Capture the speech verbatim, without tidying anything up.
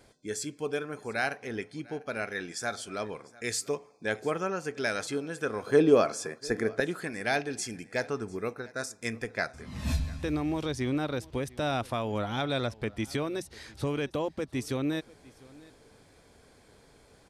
y así poder mejorar el equipo para realizar su labor. Esto, de acuerdo a las declaraciones de Rogelio Arce, secretario general del Sindicato de Burócratas en Tecate. No hemos recibido una respuesta favorable a las peticiones, sobre todo peticiones